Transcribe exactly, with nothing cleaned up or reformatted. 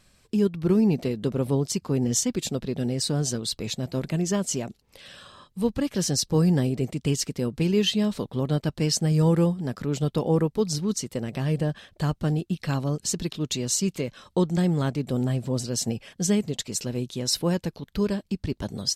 и од бројните доброволци кои несепично придонесоа за успешната организација. Во прекрасен спој на идентитетските обележја, фолклорната песна и оро, на кружното оро под звуците на гајда, тапани и кавал се приклучија сите, од најмлади до највозрасни, заеднички славејќи ја својата култура и припадност.